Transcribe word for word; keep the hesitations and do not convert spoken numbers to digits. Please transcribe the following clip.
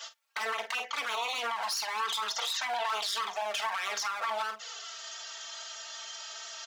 El mercat preveu la innovació i els nostres familiars jardins urbans han guanyat